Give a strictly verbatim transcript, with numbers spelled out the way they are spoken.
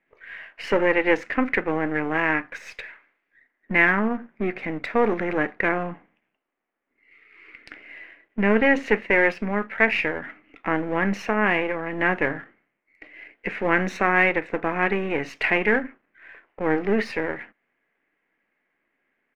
so that it is comfortable and relaxed. Now you can totally let go. Notice if there is more pressure on one side or another. If one side of the body is tighter or looser.